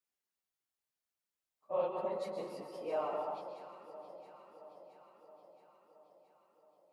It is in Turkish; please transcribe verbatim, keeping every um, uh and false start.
Korkunç gözüküyor.